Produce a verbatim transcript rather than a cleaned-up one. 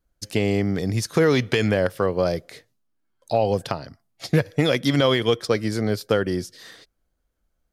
game, and he's clearly been there for like all of time. Like, even though he looks like he's in his thirties,